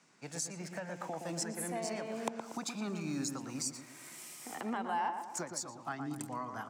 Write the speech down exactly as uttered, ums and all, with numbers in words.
You get to see these kind of cool things like in a museum. Which hand do you use the least? My left. Good, so I need to borrow that